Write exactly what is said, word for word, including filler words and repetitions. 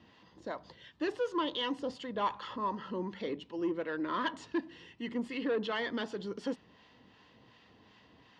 So this is my Ancestry dot com homepage, believe it or not. You can see here a giant message that says